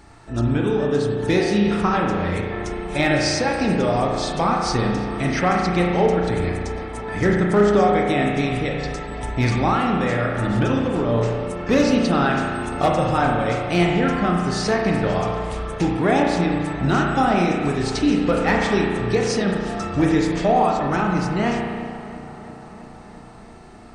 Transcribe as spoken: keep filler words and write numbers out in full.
in the middle of this busy highway, and a second dog spots him and tries to get over to him. Here's the first dog again being hit. He's lying there in the middle of the road, busy time of the highway, and here comes the second dog, who grabs him not by with his teeth, but actually gets him with his paws around his neck